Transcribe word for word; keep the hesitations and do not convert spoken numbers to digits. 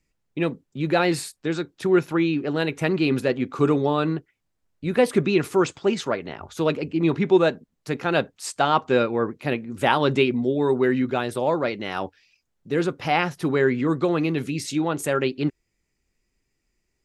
you know, you guys, there's a two or three Atlantic ten games that you could have won. You guys could be in first place right now. So like, you know, people that to kind of stop the, or kind of validate more where you guys are right now, there's a path to where you're going into V C U on Saturday in